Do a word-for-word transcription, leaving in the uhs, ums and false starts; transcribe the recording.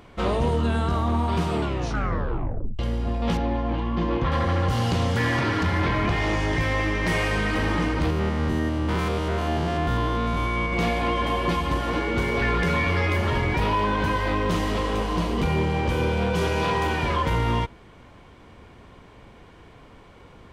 Hold on.